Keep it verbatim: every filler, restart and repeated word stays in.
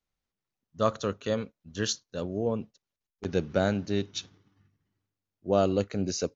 Doctor Kim dressed the wound with a bandage while looking disappointed.